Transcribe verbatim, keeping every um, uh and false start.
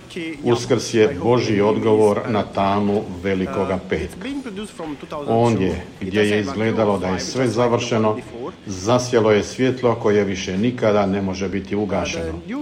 Uskrs je Božji odgovor na tamu Velikoga petka. On je, gdje je izgledalo da je sve završeno, zasjelo je svjetlo koje više nikada ne može biti ugašeno.